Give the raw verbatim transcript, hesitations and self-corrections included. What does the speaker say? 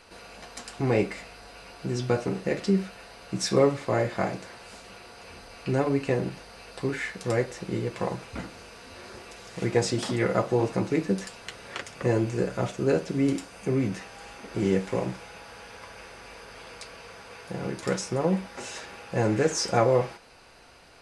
make this button active, it's verify hide. Now we can push write EEPROM. We can see here upload completed, and after that we read EEPROM. Now we press no, and that's our